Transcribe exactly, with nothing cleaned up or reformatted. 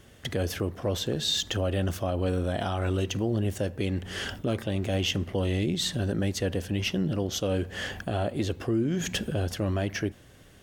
to go through a process to identify whether they are eligible, and if they've been locally engaged employees uh, that meets our definition, that also uh, is approved uh, through a matrix.